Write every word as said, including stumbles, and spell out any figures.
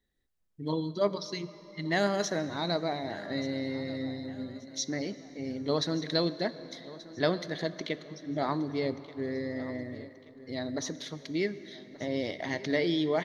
الموضوع بسيط. انما مثلا على بقى آه، اسمها ايه، آه، اللي هو ساوند كلاود ده، لو انت دخلت كده مثلا بقى عمرو دياب، آه، يعني بس بتفهم كبير، آه، هتلاقي واحد